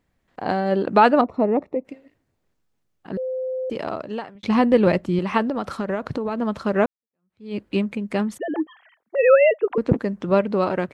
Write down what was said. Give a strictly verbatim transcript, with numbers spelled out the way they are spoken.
آه بعد ما اتخرجت كده. اه لا، مش لحد دلوقتي، لحد ما اتخرجت، وبعد ما اتخرجت في يمكن كام سنة كتب كنت برضو اقرا